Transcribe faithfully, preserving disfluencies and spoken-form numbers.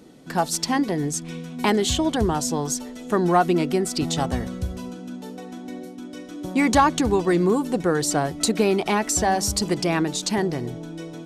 cuffs tendons, and the shoulder muscles from rubbing against each other. Your doctor will remove the bursa to gain access to the damaged tendon.